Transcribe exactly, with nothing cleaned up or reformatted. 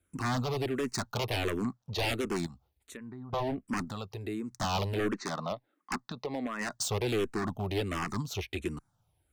ഭാഗവതരുടെ ചക്രതാളവും ജാഗതയും ചെണ്ടയുടെയും മദ്ദളത്തിന്റെയും താളങ്ങളോട് ചേർന്ന് അത്യുത്തമമായ സ്വരലയത്തോടു കൂടിയ നാദം സൃഷ്ടിക്കുന്നു.